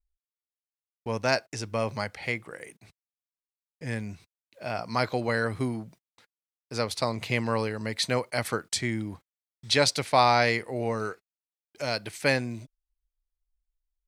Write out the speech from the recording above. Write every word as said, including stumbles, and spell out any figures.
Well, that is above my pay grade. And uh, Michael Ware, who, as I was telling Cam earlier, makes no effort to justify or uh, defend